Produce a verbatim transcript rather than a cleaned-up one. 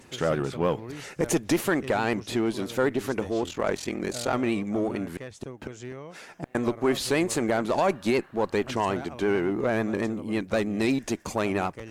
Australia as well. It's a different game too, isn't it? It's very different to horse racing. There's so many more involved. And look, we've seen some games. I get what they're trying to do, and, and you know, they need to clean up